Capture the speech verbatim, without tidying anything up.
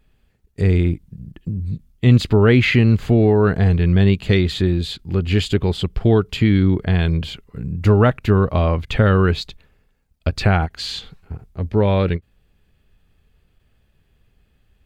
a inspiration for, and in many cases, logistical support to and director of terrorist attacks uh, abroad.